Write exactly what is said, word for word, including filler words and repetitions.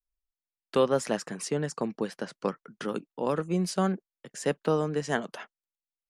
Todas las canciones compuestas por Roy Orbison, excepto donde se anota.